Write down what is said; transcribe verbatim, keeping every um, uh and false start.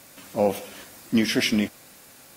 of nutrition